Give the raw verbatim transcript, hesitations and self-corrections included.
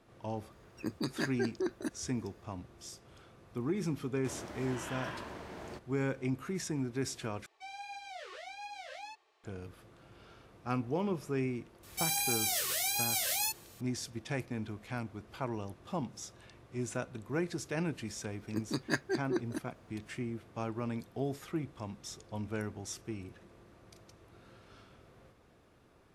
of three single pumps. The reason for this is that we're increasing the discharge curve. And one of the factors that needs to be taken into account with parallel pumps is that the greatest energy savings can in fact be achieved by running all three pumps on variable speed.